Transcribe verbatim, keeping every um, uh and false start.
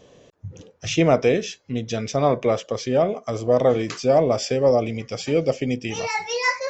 Així mateix, mitjançant el Pla especial es va realitzar la seva delimitació definitiva.